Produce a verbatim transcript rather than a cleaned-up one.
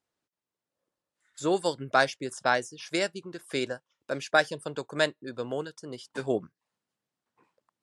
So wurden beispielsweise schwerwiegende Fehler beim Speichern von Dokumenten über Monate nicht behoben.